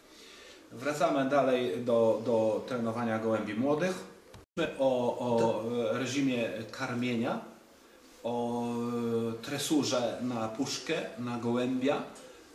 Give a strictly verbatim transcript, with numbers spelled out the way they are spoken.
Wracamy dalej do, do trenowania gołębi młodych. O, o reżimie karmienia, o tresurze na puszkę, na gołębia,